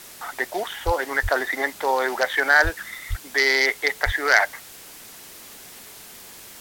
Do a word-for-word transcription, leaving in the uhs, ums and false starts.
de curso en un establecimiento educacional de esta ciudad.